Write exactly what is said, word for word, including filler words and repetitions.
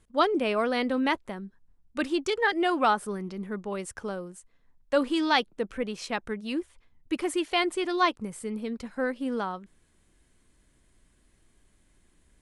One day Orlando met them, but he did not know Rosalind in her boy's clothes, though he liked the pretty shepherd youth, because he fancied a likeness in him to her he loved.